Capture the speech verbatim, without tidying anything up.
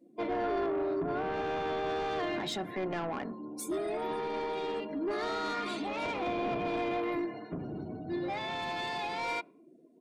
I shall fear no one. Take my hand.